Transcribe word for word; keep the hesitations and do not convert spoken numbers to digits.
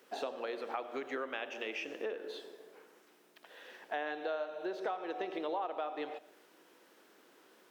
in some ways of how good your imagination is. And uh, this got me to thinking a lot about the importance